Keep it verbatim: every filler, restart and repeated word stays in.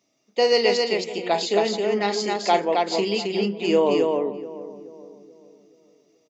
de l'esterificació entre un àcid carboxílic i un tiol.